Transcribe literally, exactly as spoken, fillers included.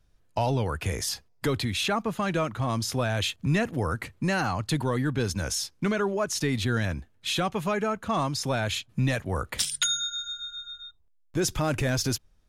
all lowercase. Go to shopify.com slash network now to grow your business. No matter what stage you're in, shopify.com slash network. This podcast is